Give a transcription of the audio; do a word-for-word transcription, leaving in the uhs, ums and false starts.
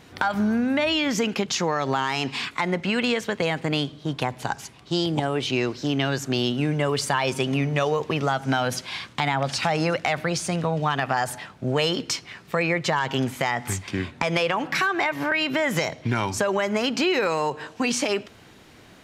Amazing couture line. And the beauty is with Anthony, he gets us. He knows you, he knows me, you know sizing, you know what we love most. And I will tell you, every single one of us wait for your jogging sets. Thank you. And they don't come every visit. No. So when they do, we say,